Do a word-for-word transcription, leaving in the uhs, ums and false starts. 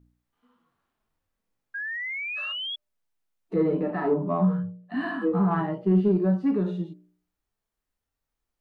给你一个大拥抱。哎，这是一个这个是。